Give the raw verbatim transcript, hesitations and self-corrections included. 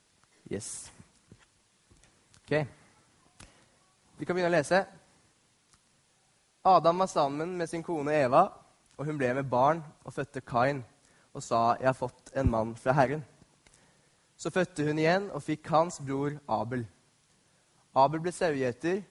Yes. Ok. Vi kan begynne å lese. Adam var sammen med sin kone Eva, og hun ble med barn og fødte Kain, og sa, jeg har fått en mann fra Herren. Så fødte hun igjen og fikk hans bror Abel. Abel ble sauegjeter,